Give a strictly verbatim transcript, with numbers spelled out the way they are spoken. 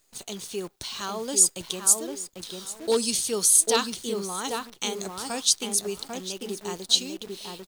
and feel powerless, and feel against, powerless them, against them, or you feel stuck you feel in life stuck and in approach life things and with approach a negative attitude, a negative attitude,